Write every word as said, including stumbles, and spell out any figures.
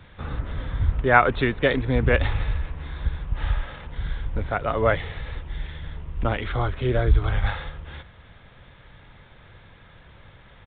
the altitude's getting to me a bit. The fact that I weigh ninety-five kilos or whatever.